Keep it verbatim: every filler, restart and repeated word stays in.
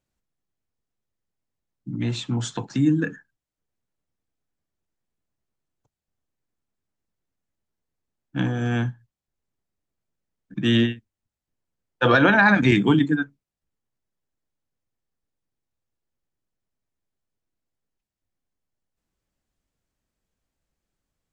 مش مستطيل. آه دي. طب الوان العالم ايه؟ قول لي كده.